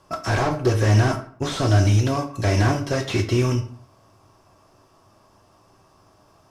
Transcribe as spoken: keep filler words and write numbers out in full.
arab-devena usonanino gajnanta ĉi tiun